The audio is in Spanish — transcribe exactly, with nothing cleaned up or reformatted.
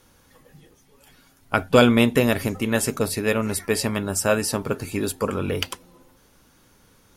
Actualmente en Argentina se considera una especie amenazada y son protegidos por la ley.